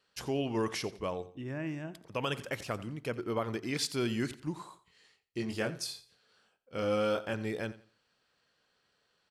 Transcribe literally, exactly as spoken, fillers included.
schoolworkshop wel. Ja, ja. Dan ben ik het echt gaan doen. Ik heb, we waren de eerste jeugdploeg in Gent. Uh, en... en